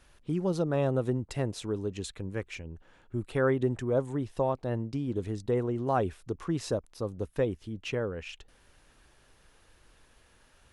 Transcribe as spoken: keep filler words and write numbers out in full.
He was a man of intense religious conviction, who carried into every thought and deed of his daily life the precepts of the faith he cherished.